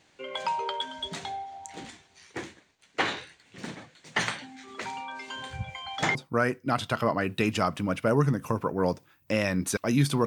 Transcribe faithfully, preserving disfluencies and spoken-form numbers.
Right? Not to talk about my day job too much, but I work in the corporate world, and I used to work